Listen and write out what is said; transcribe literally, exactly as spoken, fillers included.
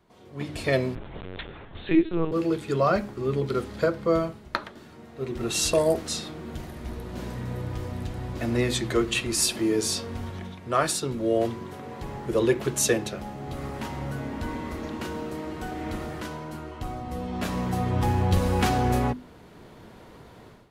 We can season a little if you like, a little bit of pepper, a little bit of salt, and there's your goat cheese spheres, nice and warm with a liquid center.